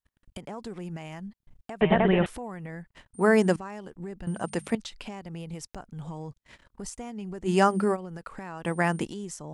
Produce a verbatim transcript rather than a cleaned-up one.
An elderly man, evidently a foreigner, wearing the violet ribbon of the French Academy in his buttonhole, was standing with a young girl in the crowd around the easel.